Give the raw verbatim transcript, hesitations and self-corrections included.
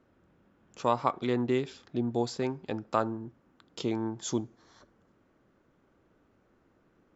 Chua Hak Lien Dave, Lim Bo Seng and Tay Kheng Soon.